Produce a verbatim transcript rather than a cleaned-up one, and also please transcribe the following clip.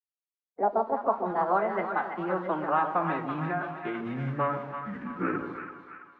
Los otros cofundadores del partido son Rafa Medina e Inma Silvestre.